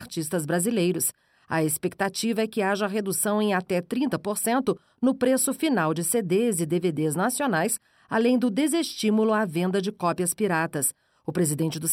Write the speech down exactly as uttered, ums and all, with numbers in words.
artistas brasileiros. A expectativa é que haja redução em até trinta por cento no preço final de C Ds e D V Ds nacionais, além do desestímulo à venda de cópias piratas. O presidente do